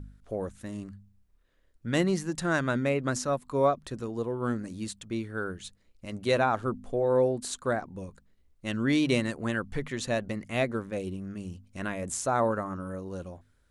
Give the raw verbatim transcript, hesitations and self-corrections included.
Poor thing. Many's the time I made myself go up to the little room that used to be hers and get out her poor old scrapbook and read in it when her pictures had been aggravating me and I had soured on her a little.